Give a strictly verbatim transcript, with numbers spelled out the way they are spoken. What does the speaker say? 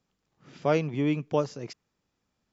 find viewing pods